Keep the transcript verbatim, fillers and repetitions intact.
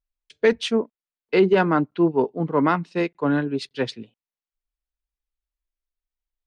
despecho, ella mantuvo un romance con Elvis Presley.